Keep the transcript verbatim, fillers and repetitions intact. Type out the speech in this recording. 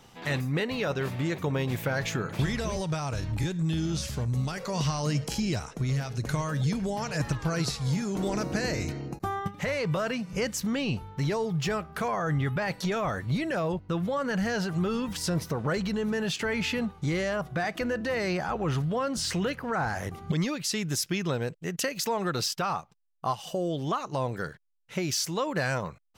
and many other vehicle manufacturers. Read all about it. Good news from Michael Holley Kia. We have the car you want at the price you want to pay. Hey buddy, it's me, the old junk car in your backyard. You know, the one that hasn't moved since the Reagan administration. Yeah, back in the day, I was one slick ride. When you exceed the speed limit, it takes longer to stop. A whole lot longer. Hey, slow down.